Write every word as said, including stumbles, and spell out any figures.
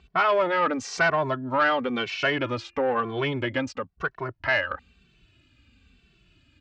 I went out and sat on the ground in the shade of the store and leaned against a prickly pear.